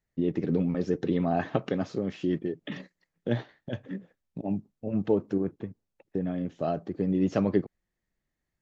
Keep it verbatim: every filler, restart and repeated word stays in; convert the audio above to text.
biglietti credo un mese prima, appena sono usciti. Un, un po' tutti. Sì, no, infatti, quindi diciamo che